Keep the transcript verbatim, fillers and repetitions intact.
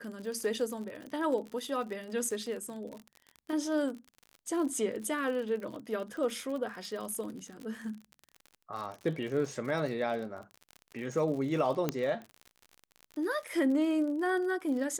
可能就随时送别人，但是我不需要别人就随时也送我。但是像节假日这种比较特殊的还是要送一下的。啊，就比如说什么样的节假日呢？比如说五一劳动节？那肯定，那那肯定要